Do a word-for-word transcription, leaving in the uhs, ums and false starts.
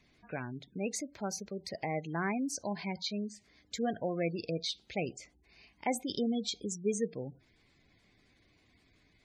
background makes it possible to add lines or hatchings to an already etched plate, as the image is visible